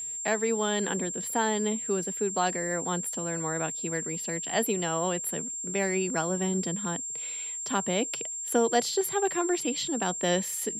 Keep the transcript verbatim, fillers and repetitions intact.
Everyone under the sun who is a food blogger wants to learn more about keyword research. As you know, it's a very relevant and hot topic. So let's just have a conversation about this.